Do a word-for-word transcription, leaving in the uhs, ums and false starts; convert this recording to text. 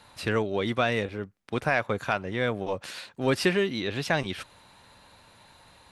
其实我一般也是不太会看的，因为我我其实也是像你说。